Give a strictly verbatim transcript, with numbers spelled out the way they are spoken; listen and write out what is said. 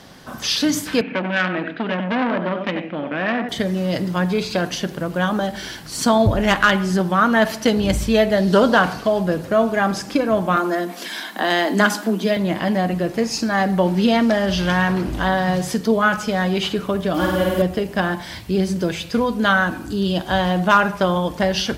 Wszystkie programy, które były do tej pory, czyli dwadzieścia trzy programy, są realizowane, w tym jest jeden dodatkowy program skierowany na spółdzielnie energetyczne, bo wiemy, że sytuacja, jeśli chodzi o energetykę, jest dość trudna i warto też